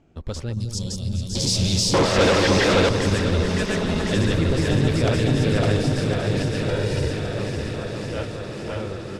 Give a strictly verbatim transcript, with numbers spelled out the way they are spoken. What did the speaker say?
Но посланник